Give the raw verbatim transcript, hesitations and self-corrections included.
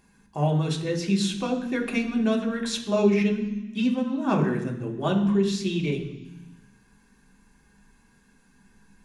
Almost as he spoke, there came another explosion, even louder than the one preceding.